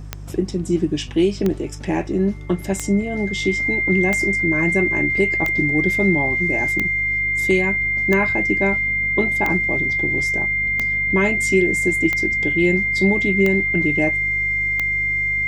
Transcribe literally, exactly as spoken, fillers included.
intensive Gespräche mit ExpertInnen und faszinierenden Geschichten und lasst uns gemeinsam einen Blick auf die Mode von morgen werfen. Fair, nachhaltiger und verantwortungsbewusster. Mein Ziel ist es, dich zu inspirieren, zu motivieren und dir Wert